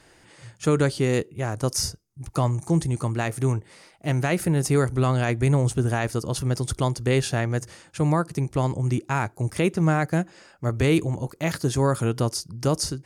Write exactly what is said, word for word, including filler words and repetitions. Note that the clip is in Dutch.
Zodat je ja, dat kan, continu kan blijven doen. En wij vinden het heel erg belangrijk binnen ons bedrijf dat als we met onze klanten bezig zijn met zo'n marketingplan om die A, concreet te maken, maar B, om ook echt te zorgen dat dat, dat